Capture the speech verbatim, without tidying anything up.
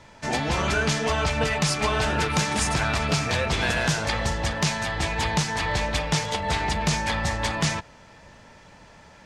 Well, what if one makes one? I think it's time to head now.